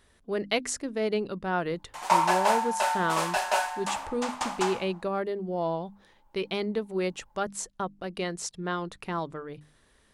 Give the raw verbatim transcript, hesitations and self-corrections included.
When excavating about it, a wall was found, which proved to be a garden wall, the end of which butts up against Mount Calvary.